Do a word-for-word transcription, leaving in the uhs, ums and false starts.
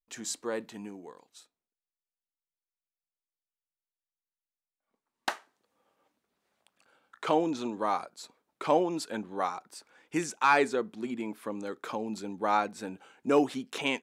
to spread to new worlds. Cones and rods. Cones and rods. His eyes are bleeding from their cones and rods, and no, he can't